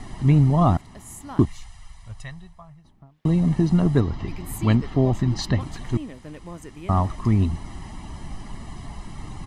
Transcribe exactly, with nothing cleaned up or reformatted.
Meanwhile, Bush, attended by his family and his nobility, went forth in state to the Queen.